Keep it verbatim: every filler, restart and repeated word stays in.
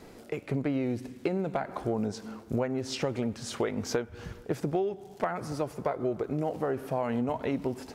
It can be used in the back corners when you're struggling to swing. So if the ball bounces off the back wall but not very far and you're not able to